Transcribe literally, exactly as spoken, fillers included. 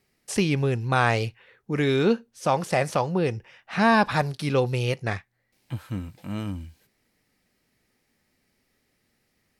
สี่หมื่น ไมล์หรือ สองแสนสองหมื่นห้าพัน กิโลเมตรนะอืม